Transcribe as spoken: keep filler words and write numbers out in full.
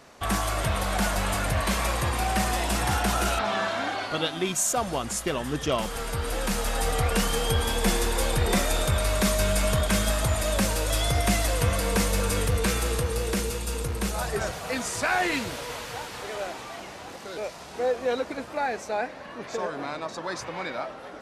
But at least someone's still on the job. That is insane! Look, yeah, look at this flyer, Si. Sorry, man, that's a waste of money, that.